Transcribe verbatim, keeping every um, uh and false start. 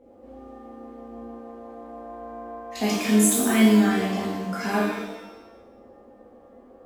Vielleicht kannst du einmal deinen Körper